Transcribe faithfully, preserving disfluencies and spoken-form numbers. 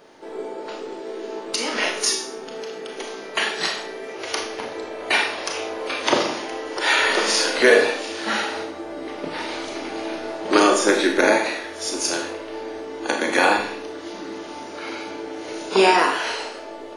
Damn it. So good. Well, it's had your back since I, I've been gone. Yeah.